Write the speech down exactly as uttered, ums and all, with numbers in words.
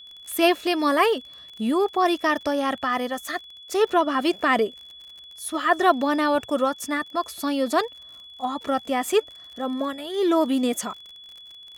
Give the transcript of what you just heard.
सेफले मलाई यो परिकार तयार पारेर साँच्चै प्रभावित पारे। स्वाद र बनावटको रचनात्मक संयोजन अप्रत्याशित र मनै लोभिने छ।